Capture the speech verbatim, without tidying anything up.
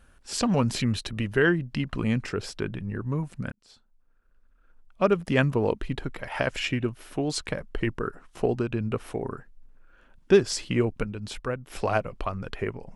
Someone seems to be very deeply interested in your movements. Out of the envelope he took a half sheet of foolscap paper folded into four. This he opened and spread flat upon the table.